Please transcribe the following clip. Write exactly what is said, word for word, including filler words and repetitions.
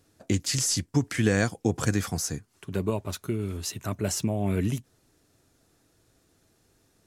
est-il si populaire auprès des Français ? Tout d'abord parce que c'est un placement littéraire.